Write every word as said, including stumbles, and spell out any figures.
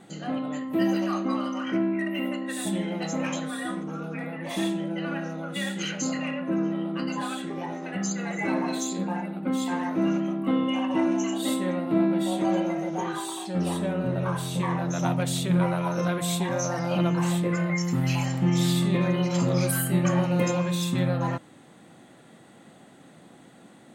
Shira